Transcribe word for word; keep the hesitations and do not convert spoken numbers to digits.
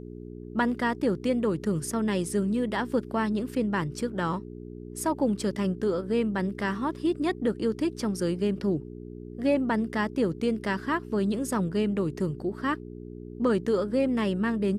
Bắn cá tiểu tiên đổi thưởng sau này dường như đã vượt qua những phiên bản trước đó. Sau cùng trở thành tựa game bắn cá hot hit nhất được yêu thích trong giới game thủ. Game bắn cá tiểu tiên cá khác với những dòng game đổi thưởng cũ khác. Bởi tựa game này mang đến